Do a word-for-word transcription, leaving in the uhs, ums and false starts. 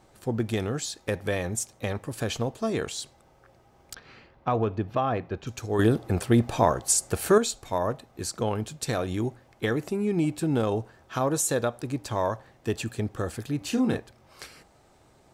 for beginners, advanced, and professional players. I will divide the tutorial in three parts. The first part is going to tell you everything you need to know how to set up the guitar that you can perfectly tune it.